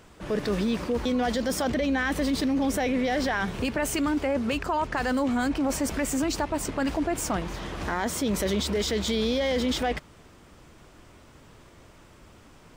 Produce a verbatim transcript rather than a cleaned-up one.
Porto Rico, e não adianta só treinar se a gente não consegue viajar. E para se manter bem colocada no ranking, vocês precisam estar participando de competições. Ah, sim, se a gente deixa de ir, aí a gente vai